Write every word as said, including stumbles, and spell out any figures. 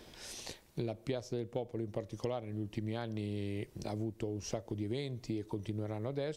La Piazza del Popolo in particolare negli ultimi anni ha avuto un sacco di eventi e continueranno adesso.